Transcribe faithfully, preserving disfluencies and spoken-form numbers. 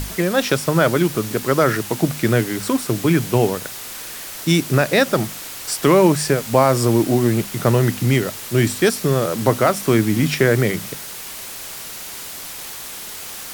Так или иначе, основная валюта для продажи и покупки энергоресурсов были доллары. И на этом строился базовый уровень экономики мира. Ну, естественно, богатство и величие Америки.